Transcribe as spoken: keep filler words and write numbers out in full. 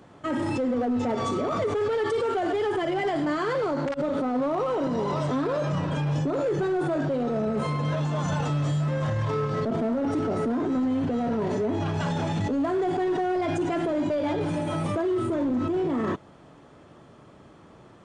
Yo llego al cachillo. ¿Dónde están los chicos solteros? Arriba las manos, pues, por favor. ¿Ah? ¿Dónde están los solteros? Por favor, chicos, ¿no? No me den que dar más, ¿ya? ¿Y dónde están todas las chicas solteras? Soy soltera.